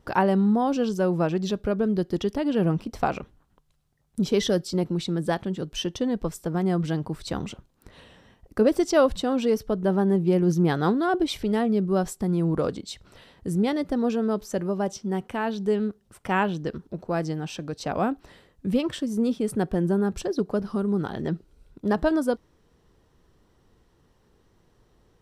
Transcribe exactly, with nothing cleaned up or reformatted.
ale możesz zauważyć, że problem dotyczy także rąk i twarzy. Dzisiejszy odcinek musimy zacząć od przyczyny powstawania obrzęków w ciąży. Kobiece ciało w ciąży jest poddawane wielu zmianom, no abyś finalnie była w stanie urodzić. Zmiany te możemy obserwować na każdym, w każdym układzie naszego ciała. Większość z nich jest napędzana przez układ hormonalny. Na pewno za...